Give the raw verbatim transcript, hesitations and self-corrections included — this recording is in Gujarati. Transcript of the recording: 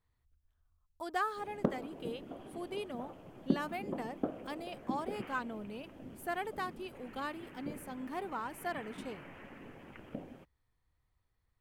ઉદાહરણ તરીકે, ફુદીનો, લાવેન્ડર અને ઓરેગાનોને સરળતાથી ઉગાડી અને સંઘરવા સરળ છે.